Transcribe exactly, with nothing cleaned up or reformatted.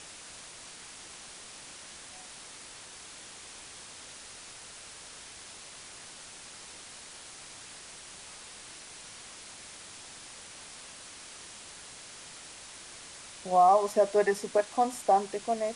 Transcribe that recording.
Wow, o sea, tú eres súper constante con eso.